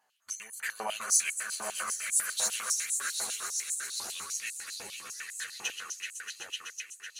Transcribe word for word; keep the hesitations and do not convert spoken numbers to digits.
North Carolina State